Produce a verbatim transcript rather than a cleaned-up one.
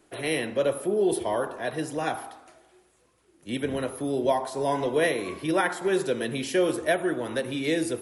hand, but a fool's heart at his left. Even when a fool walks along the way, he lacks wisdom, and he shows everyone that he is a